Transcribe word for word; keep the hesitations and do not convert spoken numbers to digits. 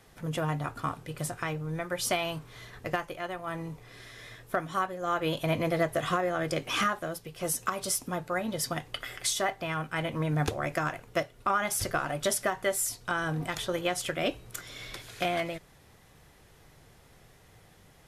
from Joann dot com, because I remember saying I got the other one from Hobby Lobby, and it ended up that Hobby Lobby didn't have those because I just, my brain just went shut down. I didn't remember where I got it. But honest to God, I just got this um, actually yesterday, and